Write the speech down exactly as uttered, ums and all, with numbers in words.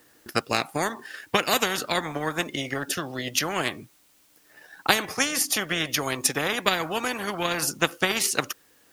the platform, but others are more than eager to rejoin. I am pleased to be joined today by a woman who was the face of